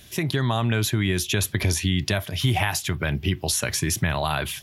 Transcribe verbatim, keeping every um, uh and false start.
I think your mom knows who he is just because he definitely, he has to have been people's sexiest man alive.